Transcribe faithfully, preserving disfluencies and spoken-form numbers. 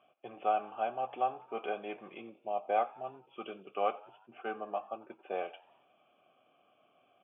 In seinem Heimatland wird er neben Ingmar Bergman zu den bedeutendsten Filmemachern gezählt.